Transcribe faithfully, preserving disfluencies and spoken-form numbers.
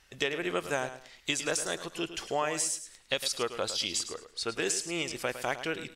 derivative of that is less than or equal to twice f squared plus g squared. So this means if I factor it